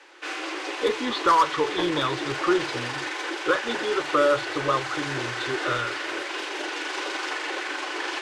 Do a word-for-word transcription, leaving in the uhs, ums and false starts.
If you start your emails recruiting, let me be the first to welcome you to Earth.